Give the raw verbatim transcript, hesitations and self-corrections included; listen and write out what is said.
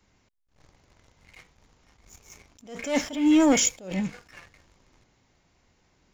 да ты охренела что ли